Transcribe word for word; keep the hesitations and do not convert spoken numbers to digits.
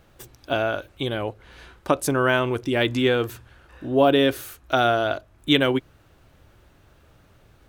uh, you know, putzing around with the idea of what if, uh, you know, we